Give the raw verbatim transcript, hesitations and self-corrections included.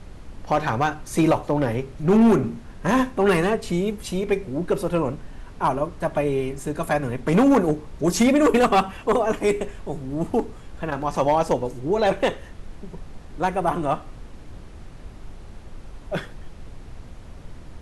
พอถามว่าซีล็อกตรงไหนนู่นฮะตรงไหนนะชี้ชี้ไปหูเกือบสุดถนนอ้าวแล้วจะไปซื้อกาแฟหน่อยไปนู่นโอ้โหชี้ไปนู่นแล้วเหรอโอ้อะไรโอ้โหขนาดมสวส่งแบบโอ้โหอะไรเนี่ยลาดกระบังเหรอ